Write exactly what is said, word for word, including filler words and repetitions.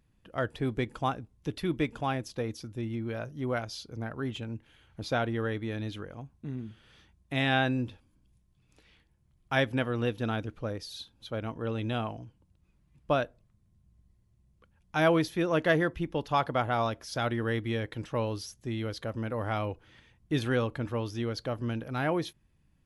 our two big cli- the two big client states of the U S in that region are Saudi Arabia and Israel. Mm. And I've never lived in either place, so I don't really know. But I always feel like I hear people talk about how like Saudi Arabia controls the U S government or how Israel controls the U S government. And I always